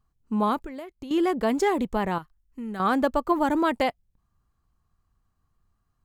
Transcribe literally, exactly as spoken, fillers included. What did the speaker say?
மாப்பிள்ளை டீல கஞ்சா அடிப்பாரா? நான் அந்த பக்கம் வர மாட்டேன்.